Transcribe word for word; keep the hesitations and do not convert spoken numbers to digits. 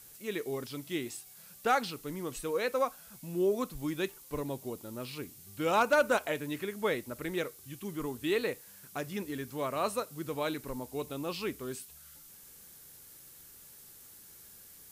или Origin Case. Также, помимо всего этого, могут выдать промокод на ножи. Да-да-да, это не кликбейт. Например, ютуберу Вели один или два раза выдавали промокод на ножи. То есть